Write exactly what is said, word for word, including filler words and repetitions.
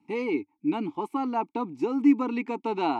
ಹೇ, ನನ್ ಹೊಸ ಲ್ಯಾಪ್ಟಾಪ್ ಜಲ್ದಿ ಬರ್ಲಿಕತ್ತದ.